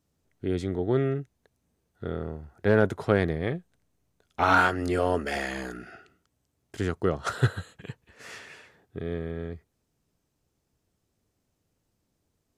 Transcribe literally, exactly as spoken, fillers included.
이어진 곡은 어, 레나드 코헨의 I'm Your Man 들으셨고요. 에,